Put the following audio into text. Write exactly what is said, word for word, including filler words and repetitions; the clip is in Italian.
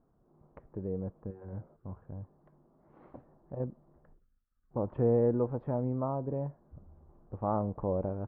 Che te devi mettere... Ok. E... No, cioè, lo faceva mia madre, lo fa ancora.